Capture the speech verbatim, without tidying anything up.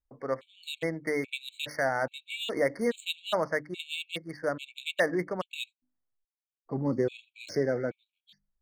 profundamente y aquí estamos aquí X Sudamérica. Luis, ¿cómo, cómo te va a hacer hablar?